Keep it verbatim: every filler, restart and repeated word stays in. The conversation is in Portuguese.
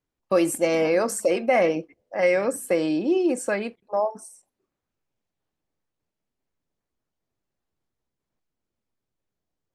Pois é, eu sei bem. É, eu sei. Ih, isso aí, nossa.